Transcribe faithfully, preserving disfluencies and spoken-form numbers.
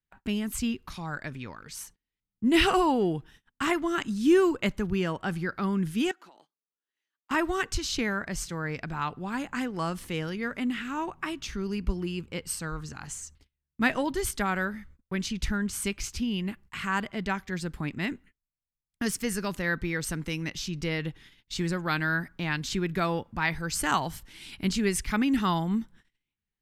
fancy car of yours. No, I want you at the wheel of your own vehicle. I want to share a story about why I love failure and how I truly believe it serves us. My oldest daughter, when she turned sixteen, had a doctor's appointment. It was physical therapy or something that she did. She was a runner and she would go by herself, and she was coming home